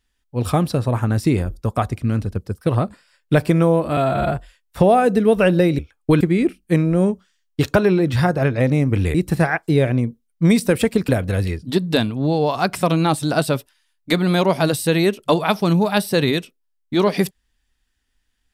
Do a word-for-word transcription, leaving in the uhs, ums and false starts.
والخامسة صراحة ناسيها، توقعتك إنه أنت تذكرها، لكنه فوائد الوضع الليلي والكبير إنه يقلل الإجهاد على العينين بالليل، تتع... يعني ميزته بشكل كلا عبد العزيز جدا. وأكثر الناس للأسف قبل ما يروح على السرير أو عفوا هو على السرير يروح يفت...